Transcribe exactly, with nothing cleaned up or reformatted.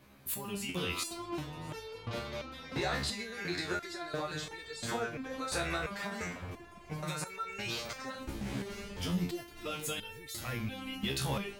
Fokussiere. Die einzige Regel, die wirklich eine Rolle spielt, ist folgende. Was ein Mann kann und was ein Mann nicht kann. Johnny Depp bleibt seiner höchsteigenen Linie treu.